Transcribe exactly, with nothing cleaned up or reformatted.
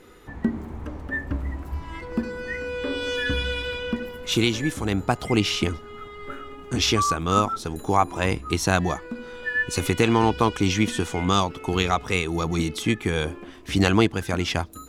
Chez les Juifs, on n'aime pas trop les chiens. Un chien, ça mord, ça vous court après et ça aboie. Et ça fait tellement longtemps que les Juifs se font mordre, courir après ou aboyer dessus que finalement ils préfèrent les chats.